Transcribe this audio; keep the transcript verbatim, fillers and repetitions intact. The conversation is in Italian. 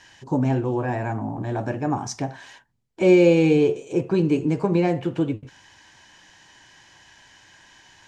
come allora erano nella Bergamasca, e, e quindi ne combina di tutto di più.